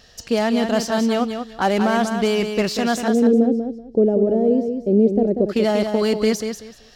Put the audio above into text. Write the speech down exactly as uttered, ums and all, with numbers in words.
que año tras año, además de personas anónimas, colaboráis en esta recogida de juguetes